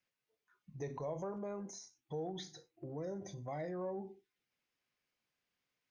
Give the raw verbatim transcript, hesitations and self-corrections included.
The government's post went viral.